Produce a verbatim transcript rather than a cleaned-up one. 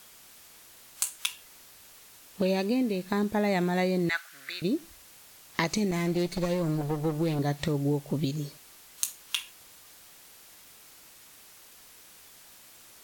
Bwe yagenda e Kampala yamalayo ennaku bbiri ate n'andeeterayo omugogo gw'engatta ogwokubiri.